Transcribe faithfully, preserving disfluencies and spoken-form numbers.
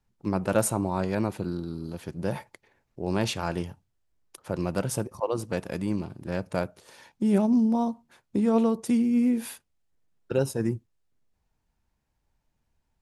مدرسة معينة في ال... في الضحك وماشي عليها. فالمدرسة دي خلاص بقت قديمة، اللي هي بتاعت يما يا لطيف. المدرسة دي